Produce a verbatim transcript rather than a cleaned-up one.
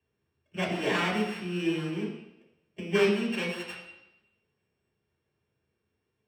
that we added to you, and then you just